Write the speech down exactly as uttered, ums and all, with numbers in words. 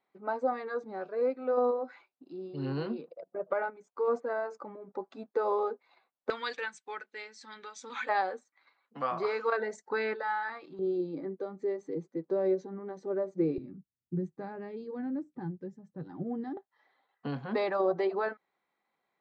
Más o menos me arreglo Ujú. y preparo mis cosas, como un poquito, tomo el transporte, son dos horas, Bah. llego a la escuela y entonces, este, todavía son unas horas de de estar ahí, bueno, no es tanto, es hasta la una, Ujú. pero de igual